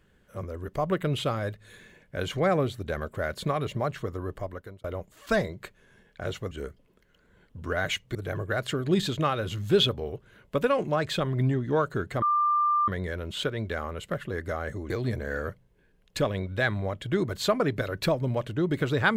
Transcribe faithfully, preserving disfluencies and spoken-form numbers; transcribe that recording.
on the Republican side as well as the Democrats, not as much with the Republicans, I don't think, as with the brash the Democrats, or at least it's not as visible, but they don't like some New Yorker coming in and sitting down, especially a guy who's a billionaire, telling them what to do. But somebody better tell them what to do because they haven't